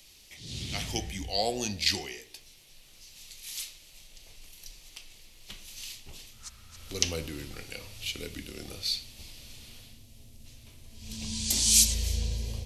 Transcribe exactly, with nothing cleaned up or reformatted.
I hope you all enjoy it. What am I doing right now? Should I be doing this?